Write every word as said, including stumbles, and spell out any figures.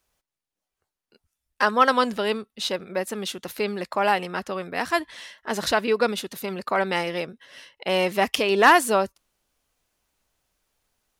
המון המון דברים שבעצם משותפים לכל האנימטורים ביחד, אז עכשיו יהיו גם משותפים לכל המאיירים. והקהילה הזאת,